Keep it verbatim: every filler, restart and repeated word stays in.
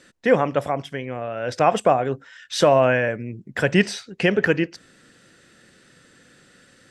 Det er jo ham, der fremtvinger straffesparket. Så øh, kredit, kæmpe kredit